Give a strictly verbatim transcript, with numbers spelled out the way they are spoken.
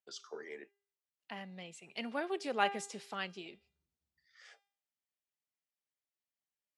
was created. Amazing. And where would you like us to find you?